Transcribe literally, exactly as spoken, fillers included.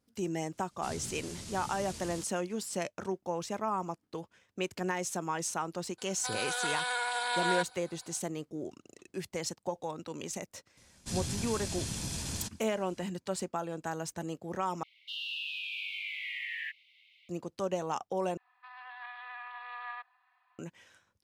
ytimeen takaisin. Ja ajattelen, että se on just se rukous ja raamattu, mitkä näissä maissa on tosi keskeisiä. Ja myös tietysti se niin kuin yhteiset kokoontumiset. Mutta juuri kun Eero on tehnyt tosi paljon tällaista niin kuin raama, niin kuin todella olen